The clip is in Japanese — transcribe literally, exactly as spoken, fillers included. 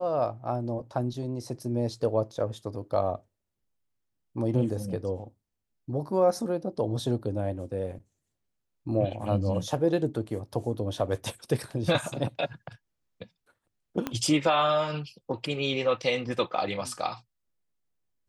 は、あの、単純に説明して終わっちゃう人とかもいるんですうんうん。けど、僕はそれだと面白くないので、うんもう、あの、うんうん。喋れるときはとことん喋ってるって感じですね。一番お気に入りの展示とかありますか？